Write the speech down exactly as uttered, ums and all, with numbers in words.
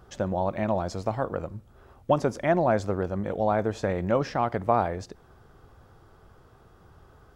Them while it analyzes the heart rhythm. Once it's analyzed the rhythm, it will either say no shock advised